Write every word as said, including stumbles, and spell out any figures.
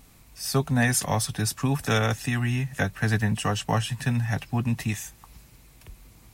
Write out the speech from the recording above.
Sognnaes also disproved the theory that President George Washington had wooden teeth.